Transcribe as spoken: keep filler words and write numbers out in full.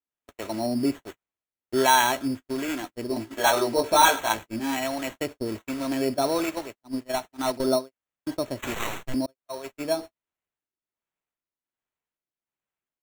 porque como hemos visto, la insulina, perdón, la glucosa alta al final es un efecto del síndrome metabólico que está muy relacionado con la obesidad. Entonces, si tenemos esta obesidad,